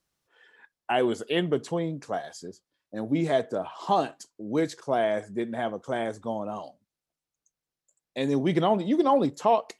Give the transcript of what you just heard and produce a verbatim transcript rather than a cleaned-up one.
I was in between classes, and we had to hunt which class didn't have a class going on. And then we can only, you can only talk